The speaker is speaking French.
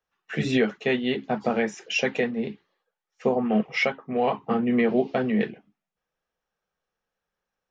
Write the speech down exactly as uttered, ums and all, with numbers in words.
Plusieurs cahiers apparaissent chaque année, formant chaque mois un numéro annuel.